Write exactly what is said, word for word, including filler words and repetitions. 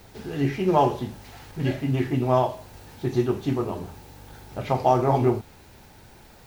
Les Chinois aussi. Mais les, les Chinois, c'était nos petits bonhommes. La chambre à grand